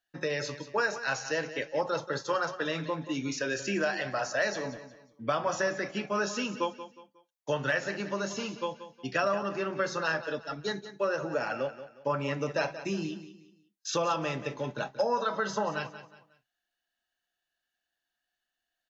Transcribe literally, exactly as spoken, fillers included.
de eso, tú puedes hacer que otras personas peleen contigo y se decida en base a eso. Vamos a hacer este equipo de cinco contra ese equipo de cinco y cada uno tiene un personaje, pero también tú puedes jugarlo poniéndote a ti solamente contra otra persona